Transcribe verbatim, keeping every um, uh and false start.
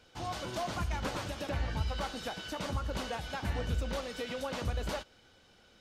Tap on the mic, do that. That was just a warning to you when you better step.